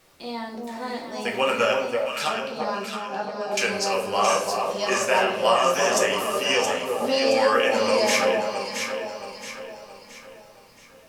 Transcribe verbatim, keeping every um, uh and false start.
And currently, I think one of the connotations of love is that love is a feeling or an emotion.